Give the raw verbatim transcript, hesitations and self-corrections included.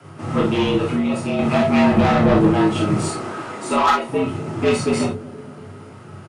would be the three D Batman Battle of the Dimensions. So I think basically